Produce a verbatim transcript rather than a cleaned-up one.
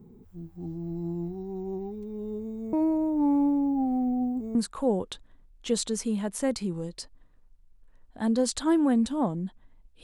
Court, just as he had said he would. And as time went on,